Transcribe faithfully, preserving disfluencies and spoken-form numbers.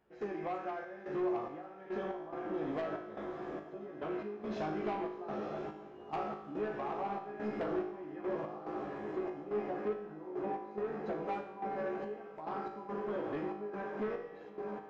से रिवाज आ रहे हैं, जो अभियान में थे वो हमारे में रिवाज आ गए। तो ये लड़कियों की शादी का मसला है। अब ये बाबा आदमी करने में ये बोला कि ये करके लोगों से चंदा जमा करके पांच करोड़ रुपए बैंक में रख के